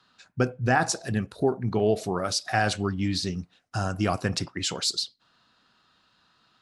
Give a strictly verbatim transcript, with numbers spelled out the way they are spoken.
But that's an important goal for us as we're using uh, the authentic resources.